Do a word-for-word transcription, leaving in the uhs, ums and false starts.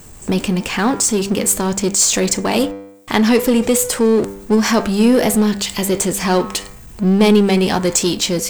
make an account so you can get started straight away. And hopefully this tool will help you as much as it has helped many, many other teachers